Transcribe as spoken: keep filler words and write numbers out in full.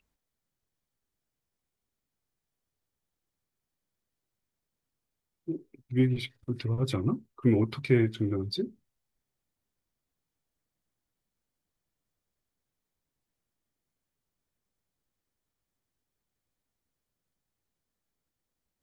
이백이십 볼트로 하지 않아? 그럼 어떻게 충전하지?